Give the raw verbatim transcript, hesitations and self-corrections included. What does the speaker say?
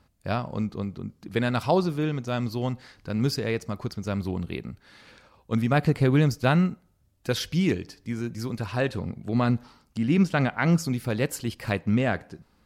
Ja, und, und, und wenn er nach Hause will mit seinem Sohn, dann müsse er jetzt mal kurz mit seinem Sohn reden. Und wie Michael K. Williams dann das spielt, diese, diese Unterhaltung, wo man die lebenslange Angst und die Verletzlichkeit merkt,